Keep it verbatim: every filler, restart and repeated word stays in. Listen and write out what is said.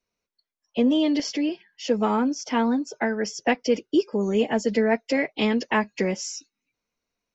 In the industry, Siobhan's talents are respected equally as a director and actress.